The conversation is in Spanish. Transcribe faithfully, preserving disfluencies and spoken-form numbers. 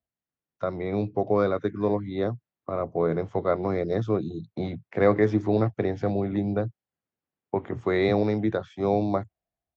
también un poco de la tecnología para poder enfocarnos en eso y, y creo que sí fue una experiencia muy linda porque fue una invitación más